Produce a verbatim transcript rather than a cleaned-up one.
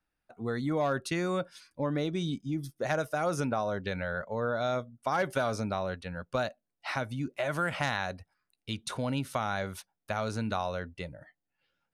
where you are too, or maybe you've had a thousand dollar dinner or a five thousand dollar dinner, but have you ever had a twenty-five thousand dollar dinner?